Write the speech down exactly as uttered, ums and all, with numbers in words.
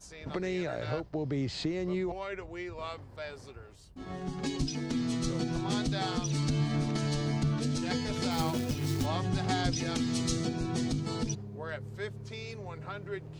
Company, I hope we'll be seeing but you. Boy, do we love visitors. So come on down. Check us out. We'd love to have you. We're at fifteen one hundred